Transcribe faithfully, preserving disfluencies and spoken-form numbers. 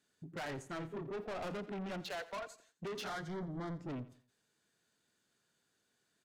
price. Now, if you go for other premium chatbots, they charge you monthly.